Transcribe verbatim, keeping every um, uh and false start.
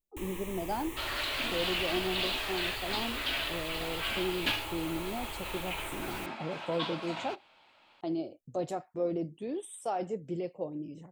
indirmeden böyle bir on on beş tane falan, eee, senin deyiminle çakacaksın yani. Ayak orada duracak. Hani bacak böyle düz, sadece bilek oynayacak